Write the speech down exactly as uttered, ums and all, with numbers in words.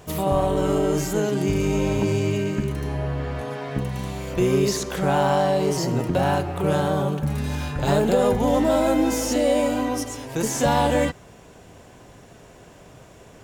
Follows the lead. Bass cries in the background, and a woman sings the Saturday.